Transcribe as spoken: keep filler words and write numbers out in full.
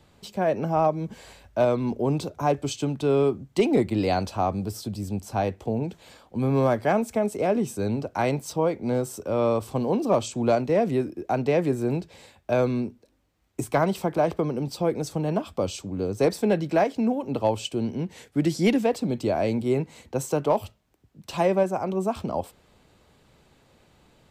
haben ähm, und halt bestimmte Dinge gelernt haben bis zu diesem Zeitpunkt. Und wenn wir mal ganz, ganz ehrlich sind, ein Zeugnis äh, von unserer Schule, an der wir, an der wir sind, ähm, ist gar nicht vergleichbar mit einem Zeugnis von der Nachbarschule. Selbst wenn da die gleichen Noten drauf stünden, würde ich jede Wette mit dir eingehen, dass da doch teilweise andere Sachen auf.